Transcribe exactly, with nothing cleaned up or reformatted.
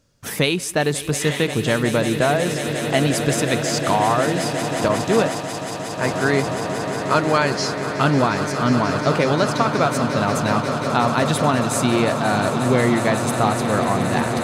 face that is specific, which everybody does. Any specific scars, don't do it. I agree. Unwise. Unwise, unwise. Okay, well, let's talk about something else now. Um, I just wanted to see uh, where your guys' thoughts were on that.